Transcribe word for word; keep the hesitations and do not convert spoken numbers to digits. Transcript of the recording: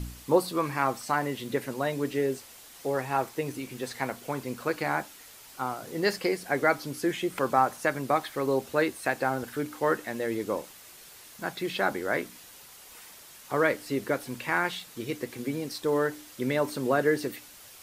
Most of them have signage in different languages or have things that you can just kind of point and click at. Uh, in this case, I grabbed some sushi for about seven bucks for a little plate, sat down in the food court, and there you go. Not too shabby, right? Alright, so you've got some cash, you hit the convenience store, you mailed some letters if